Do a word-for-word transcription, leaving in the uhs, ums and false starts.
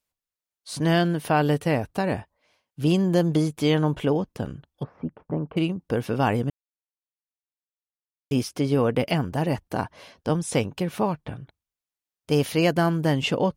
Snön faller tätare, vinden biter genom plåten och sikten krymper för varje minut. Bilister gör det enda rätta, de sänker farten. Det är fredagen den tjugoåttonde